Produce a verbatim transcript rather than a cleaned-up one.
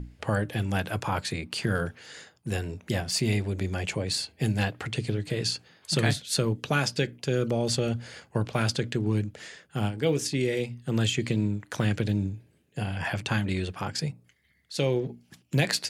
part and let epoxy cure, then yeah, C A would be my choice in that particular case. So okay. so plastic to balsa or plastic to wood, uh, go with C A unless you can clamp it and uh, have time to use epoxy. So next,